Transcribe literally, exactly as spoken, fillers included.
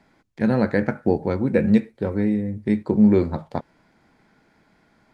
Cái đó là cái bắt buộc và quyết định nhất cho cái cái cung đường học tập.